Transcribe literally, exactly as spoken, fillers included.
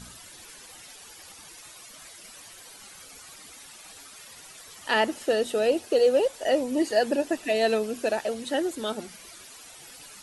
عارف شوية كلمات مش قادرة اتخيلهم بصراحة ومش عايزة اسمعهم.